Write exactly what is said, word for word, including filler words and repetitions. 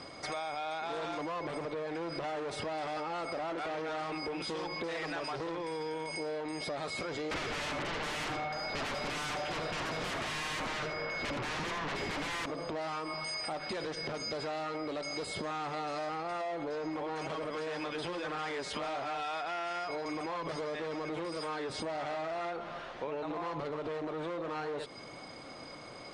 स्वाहा ओम नमो भगवते अनिरुद्धाय स्वाहा करालिकायां पुंसूक्ते नमः ओम सहस्रशील अत्यधिष्ठदशांगलग् स्वाहा ओम नमो भगवते मधुसूदनाय स्वाहा ओम नमो भगवते मधुसूदनाय स्वाहा ओम नमो भगवते मधुसूदनाय